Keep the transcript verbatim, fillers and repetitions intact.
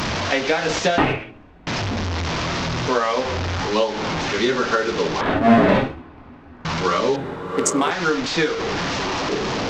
I gotta say, bro. Well, have you ever heard of the bro? It's my room too.